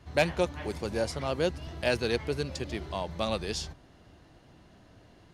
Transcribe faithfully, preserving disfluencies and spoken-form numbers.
Bangkok with Fazia Sanabed as the representative of Bangladesh.